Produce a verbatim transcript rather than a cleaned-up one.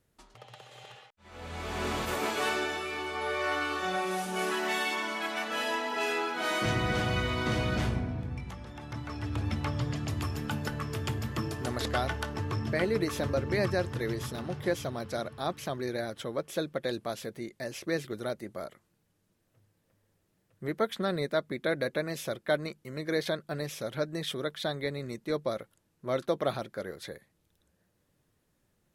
નમસ્કાર. પહેલી ડિસેમ્બર બે હજાર ત્રેવીસના મુખ્ય સમાચાર આપ સાંભળી રહ્યા છો વત્સલ પટેલ પાસેથી એસબીએસ ગુજરાતી પર. વિપક્ષના નેતા પીટર ડટને સરકારની ઇમિગ્રેશન અને સરહદની સુરક્ષા અંગેની નીતિઓ પર વળતો પ્રહાર કર્યો છે.